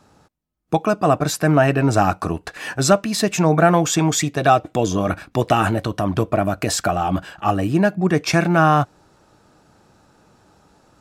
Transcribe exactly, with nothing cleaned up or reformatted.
Poklepala prstem na jeden zákrut. Za písečnou branou si musíte dát pozor, potáhne to tam doprava ke skalám, ale jinak bude černá...